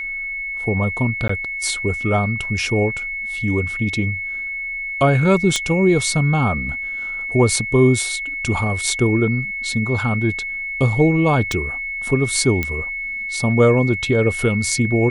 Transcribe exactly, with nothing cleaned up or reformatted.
for my contacts with land were short, few and fleeting, I heard the story of some man who was supposed to have stolen, single-handed, a whole lighter full of silver somewhere on the Terra Firma seaboard